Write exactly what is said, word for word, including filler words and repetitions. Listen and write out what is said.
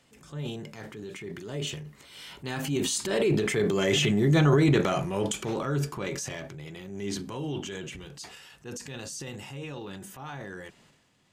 clean after the tribulation. Now, if you've studied the tribulation, you're going to read about multiple earthquakes happening and these bowl judgments that's going to send hail and fire and